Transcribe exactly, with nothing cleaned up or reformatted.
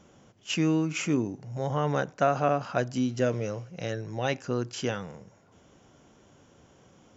Zhu Xu, Mohamed Taha Haji Jamil and Michael Chiang